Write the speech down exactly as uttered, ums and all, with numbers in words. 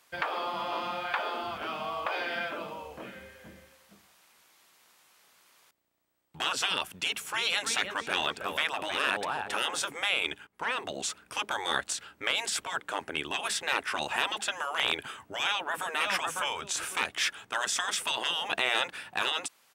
Buzz Off, DEET-free insect repellent, available at Tom's of Maine, Brambles, Clipper Marts, Maine Sport Company, Lewis Natural, Hamilton Marine, Royal River Natural Foods, Fetch, The Resourceful Home, and Allen's